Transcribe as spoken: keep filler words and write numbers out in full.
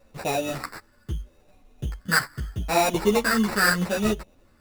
misalnya. Nah uh, di sini kan misalnya, misalnya